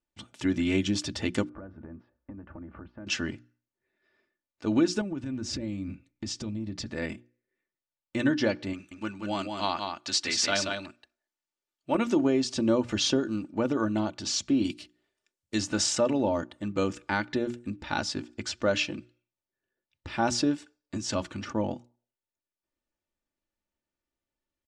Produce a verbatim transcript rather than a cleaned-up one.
through the ages to take up precedence in the twenty-first century. The wisdom within the saying is still needed today, interjecting when one ought to stay silent. One of the ways to know for certain whether or not to speak is the subtle art in both active and passive expression, passive and self-control.